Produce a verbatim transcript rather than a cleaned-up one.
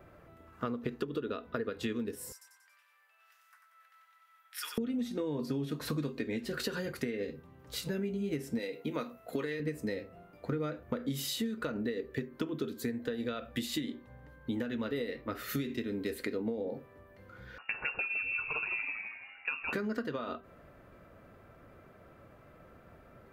あのペットボトルがあれば十分です。ゾウリムシの増殖速度ってめちゃくちゃ速くて、ちなみにですね、今これですね、これはまあいっしゅうかんでペットボトル全体がびっしりになるまでまあ増えてるんですけども、時間が経てば